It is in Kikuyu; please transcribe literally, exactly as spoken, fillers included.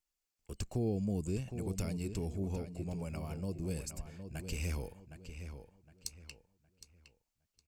Utuko umuthi ni gutanyitwo huho kuma mwena wa northwest na kiheho.